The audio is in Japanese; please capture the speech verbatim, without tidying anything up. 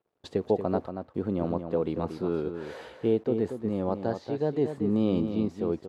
していこうかなというふうに思っております。えーとですね、私がですね、人生を生き